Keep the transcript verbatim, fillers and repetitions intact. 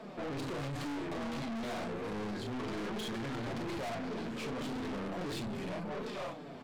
Questo anche continua, eh, svolgere possibilmente una attività, sono sempre quale significa?